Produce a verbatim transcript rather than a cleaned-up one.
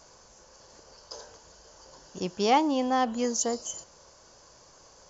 и пианино объезжать